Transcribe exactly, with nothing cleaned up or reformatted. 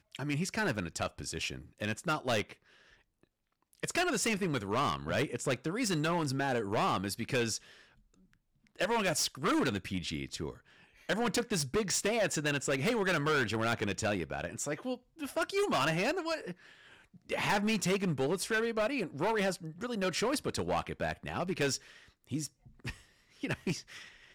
I mean, he's kind of in a tough position, and it's not like it's kind of the same thing with Rahm, right? It's like the reason no one's mad at Rahm is because everyone got screwed on the P G A Tour. Everyone took this big stance, and then it's like, hey, we're going to merge, and we're not going to tell you about it. And it's like, well, fuck you, Monahan. What? Have me taking bullets for everybody? And Rory has really no choice but to walk it back now because he's, you know, he's